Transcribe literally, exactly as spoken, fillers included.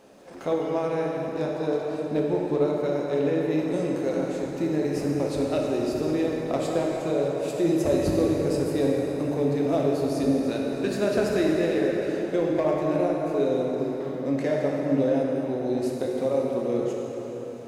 Ca urmare, iată, ne bucură că elevii încă și tinerii sunt pasionați de istorie, așteaptă știința istorică să fie în continuare susținută. Deci, în această idee, pe un parteneriat încheiat acum doi ani cu Inspectoratul